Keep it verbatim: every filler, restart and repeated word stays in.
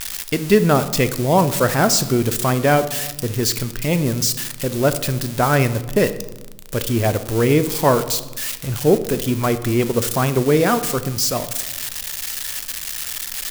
It did not take long for Hassebu to find out that his companions had left him to die in the pit, but he had a brave heart and hoped that he might be able to find a way out for himself.